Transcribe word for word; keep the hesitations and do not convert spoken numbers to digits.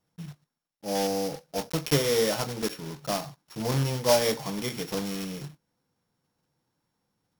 어, 어떻게 하는 게 좋을까? 부모님과의 관계 개선이